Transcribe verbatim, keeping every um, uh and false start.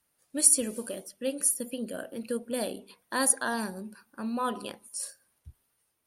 Mister Pocket brings the finger into play as an emollient.